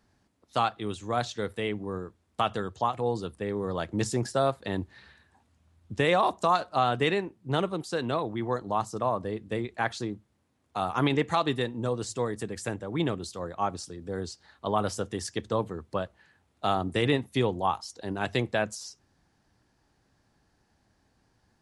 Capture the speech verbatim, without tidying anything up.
thought it was rushed or if they were thought there were plot holes, if they were like missing stuff. And they all thought uh, they didn't. None of them said no, we weren't lost at all. They they actually. Uh, I mean, they probably didn't know the story to the extent that we know the story. Obviously, there's a lot of stuff they skipped over, but um, they didn't feel lost. And I think that's